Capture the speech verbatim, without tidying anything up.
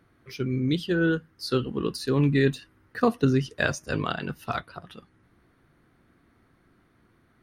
Michel zur Revolution geht, kauft er sich erst einmal eine Fahrkarte.